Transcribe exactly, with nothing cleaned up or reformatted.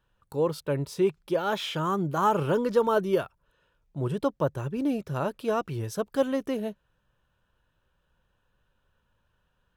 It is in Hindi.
और स्टंट से क्या शानदार रंग जमा दिया! मुझे तो पता भी नहीं था कि आप यह सब कर लेते हैं।